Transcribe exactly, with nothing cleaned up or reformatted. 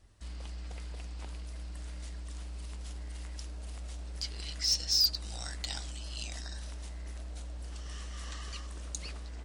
to exist more down here.